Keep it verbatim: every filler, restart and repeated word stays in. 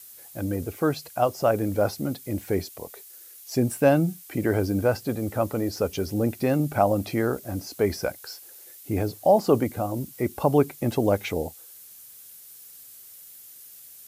and made the first outside investment in Facebook. Since then, Peter has invested in companies such as LinkedIn, Palantir, and SpaceX. He has also become a public intellectual